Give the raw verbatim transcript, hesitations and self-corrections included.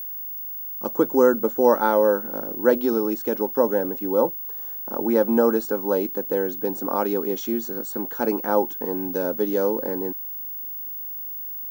A quick word before our uh, regularly scheduled program, if you will. Uh, we have noticed of late that there has been some audio issues, uh, some cutting out in the video and in